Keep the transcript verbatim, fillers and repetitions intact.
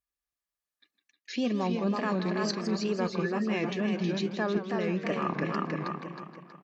Firma un contratto in esclusiva con la Major Digital Playground.